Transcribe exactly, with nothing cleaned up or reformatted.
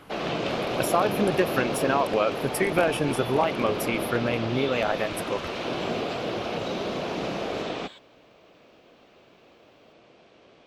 Aside from the difference in artwork, the two versions of Leitmotif remain nearly identical.